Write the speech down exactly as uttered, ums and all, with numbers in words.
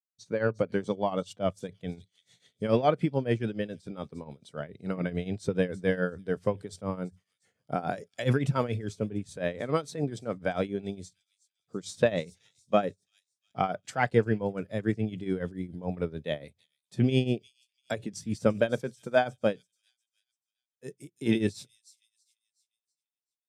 there, but there's a lot of stuff that can, you know, a lot of people measure the minutes and not the moments, right? You know what I mean? So they're they're they're focused on uh, every time I hear somebody say, and I'm not saying there's no value in these per se, but uh, track every moment, everything you do, every moment of the day. To me, I could see some benefits to that, but it, it is